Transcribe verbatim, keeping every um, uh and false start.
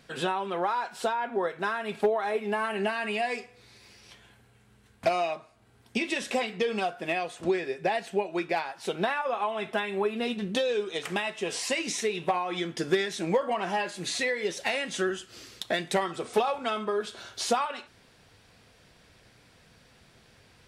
on the right side, we're at ninety-four, eighty-nine, and ninety-eight. Uh, you just can't do nothing else with it. That's what we got. So now the only thing we need to do is match a C C volume to this, and we're going to have some serious answers in terms of flow numbers, sonic